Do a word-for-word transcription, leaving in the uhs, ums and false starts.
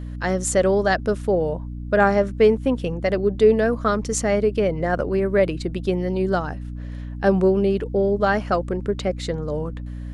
I have said all that before, but I have been thinking that it would do no harm to say it again now that we are ready to begin the new life, and will need all thy help and protection, Lord.